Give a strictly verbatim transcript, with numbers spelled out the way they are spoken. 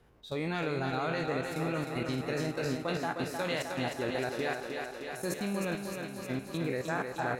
Soy uno de los ganadores del estímulo Medellín trescientos cincuenta Historia de la ciudad. Este estímulo es ingresar a la